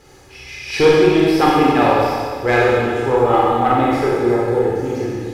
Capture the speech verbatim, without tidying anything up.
Should we do something else rather than just roll out? We want to make sure that we have good teachers.